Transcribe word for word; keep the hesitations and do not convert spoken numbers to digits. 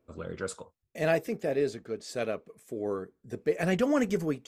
of Larry Driscoll. And I think that is a good setup for the, and I don't want to give away